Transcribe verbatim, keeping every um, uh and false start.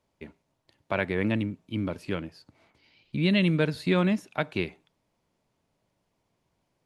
para que vengan in- inversiones. ¿Y vienen inversiones a qué?